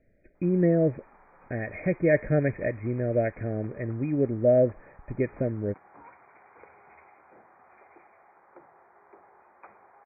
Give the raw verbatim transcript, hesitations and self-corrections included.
emails at heck yeah comics at gmail dot com, and we would love to get some reviews.